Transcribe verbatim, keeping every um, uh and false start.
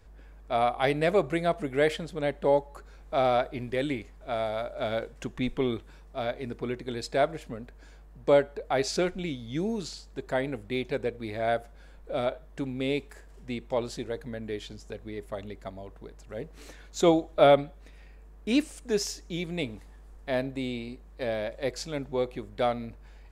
Uh, I never bring up regressions when I talk uh, in Delhi uh, uh, to people uh, in the political establishment, but I certainly use the kind of data that we have uh, to make the policy recommendations that we finally come out with, right? So um, if this evening and the uh, excellent work you've done